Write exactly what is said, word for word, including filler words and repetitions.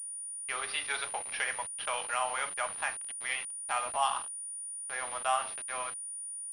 游戏就是洪水猛兽，然后我又比较叛逆，不愿意下的话，所以我们当时就